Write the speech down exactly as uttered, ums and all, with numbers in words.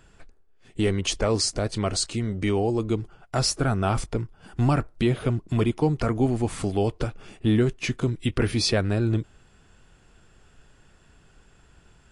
Я мечтал стать морским биологом, астронавтом, морпехом, моряком торгового флота, летчиком и профессиональным